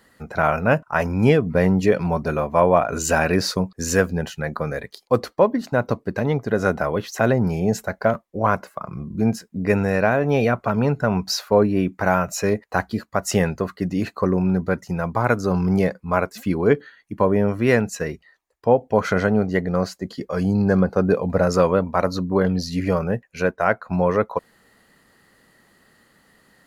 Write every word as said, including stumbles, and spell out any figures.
centralne, a nie będzie modelowała zarysu zewnętrznego nerki? Odpowiedź na to pytanie, które zadałeś, wcale nie jest taka łatwa, więc generalnie ja pamiętam w swojej pracy takich pacjentów, kiedy ich kolumny Bertina bardzo mnie martwiły i powiem więcej, po poszerzeniu diagnostyki o inne metody obrazowe bardzo byłem zdziwiony, że tak może